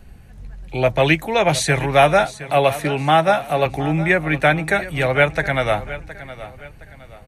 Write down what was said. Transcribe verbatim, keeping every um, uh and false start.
La pel·lícula va ser rodada a la filmada a la Colúmbia Britànica i Alberta, Canadà.